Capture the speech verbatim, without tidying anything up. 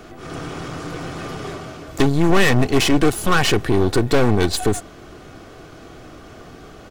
The U N issued a flash appeal to donors for